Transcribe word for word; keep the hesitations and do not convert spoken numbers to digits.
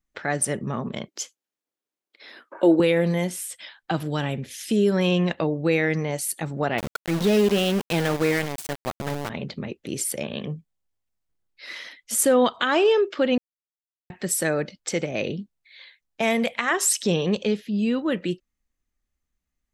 present moment. Awareness of what I'm feeling, awareness of what I'm creating, and awareness of what my mind might be saying. So I am putting an episode today and asking if you would be